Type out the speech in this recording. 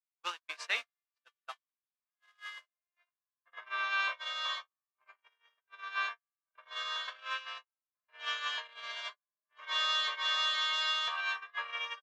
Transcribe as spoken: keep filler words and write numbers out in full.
Will it be safe? said the donkey.